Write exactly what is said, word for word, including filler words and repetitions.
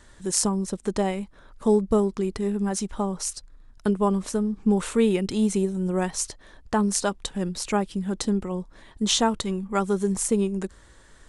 the songs of the day called boldly to him as he passed, and one of them, more free and easy than the rest, danced up to him, striking her timbrel, and shouting rather than singing the